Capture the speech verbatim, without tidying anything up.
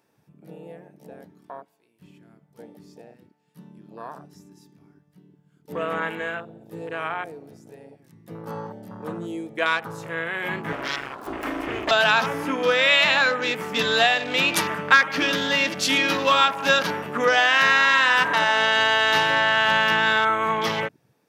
Me at that coffee shop where you said you lost the spark. Well, I know that I was there when you got turned around. But I swear if you let me, I could lift you off the ground.